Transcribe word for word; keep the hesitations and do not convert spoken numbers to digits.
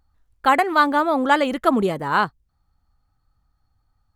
கடன் வாங்காம உங்களால இருக்க முடியாதா?